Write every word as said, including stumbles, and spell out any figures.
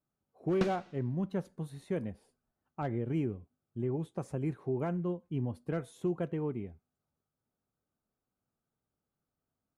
Juega en muchas posiciones, aguerrido, le gusta salir jugando y mostrar su categoría.